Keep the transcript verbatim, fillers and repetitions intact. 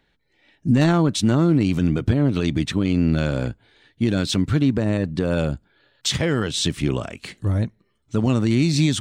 Now it's known even apparently between, uh, you know, some pretty bad uh, terrorists, if you like. Right. That one of the easiest